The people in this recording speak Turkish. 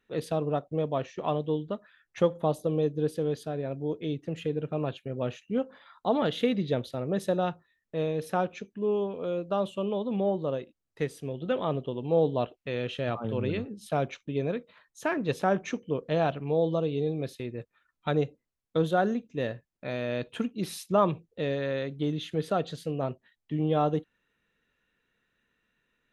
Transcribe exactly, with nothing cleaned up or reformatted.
eser bırakmaya başlıyor. Anadolu'da çok fazla medrese vesaire, yani bu eğitim şeyleri falan açmaya başlıyor. Ama şey diyeceğim sana, mesela e, Selçuklu'dan sonra ne oldu? Moğollara teslim oldu değil mi Anadolu? Moğollar e, şey yaptı Aynen öyle. orayı, Selçuklu yenerek. Sence Selçuklu eğer Moğollara yenilmeseydi, hani özellikle e, Türk İslam e, gelişmesi açısından dünyadaki